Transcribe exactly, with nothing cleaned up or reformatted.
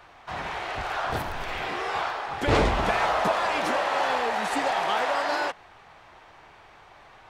Big back body drop. You see that height on that?